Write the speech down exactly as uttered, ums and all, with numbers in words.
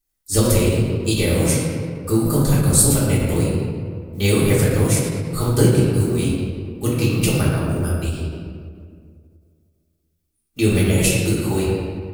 Dẫu thế, Idaeus cũng không thoát khỏi số phận đen tối. Nếu Hephaestus không tới kịp cứu nguy, quân kính trong màn áo mang đi. Diomedes tự khôi